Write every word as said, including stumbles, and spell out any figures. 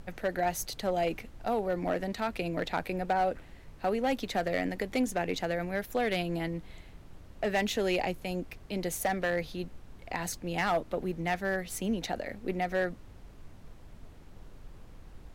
have progressed to like, oh, we're more than talking. We're talking about how we like each other and the good things about each other, and we were flirting. And eventually, I think in December, he asked me out, but we'd never seen each other. We'd never